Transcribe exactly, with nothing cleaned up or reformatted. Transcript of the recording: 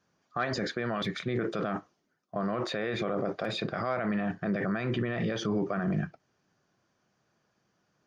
Ainsaks võimaluseks liigutada on otse ees olevate asjade haaramine, nendega mängimine ja suhu panemine.